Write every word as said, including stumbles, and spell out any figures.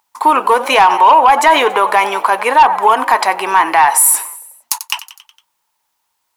Kul godhiambo wajayudo ga nyuka gi rabuon kata gi mandas.